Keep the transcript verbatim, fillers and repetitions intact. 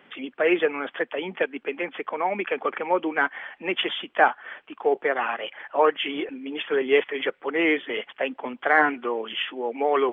I paesi hanno una stretta interdipendenza economica, in qualche modo una necessità di cooperare. Oggi il ministro degli esteri giapponese sta incontrando il suo omologo